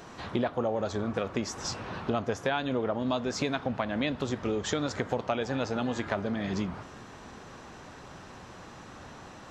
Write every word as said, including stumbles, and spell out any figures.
y la colaboración entre artistas. Durante este año logramos más de cien acompañamientos y producciones que fortalecen la escena musical de Medellín.